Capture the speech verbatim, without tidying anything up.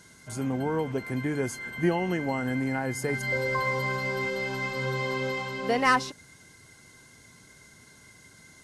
in the world that can do this, the only one in the United States. The national